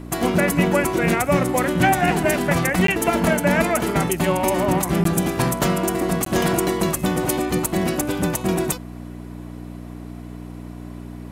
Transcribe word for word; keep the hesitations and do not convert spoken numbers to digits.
Un técnico entrenador, porque desde pequeñito aprenderlo es la misión.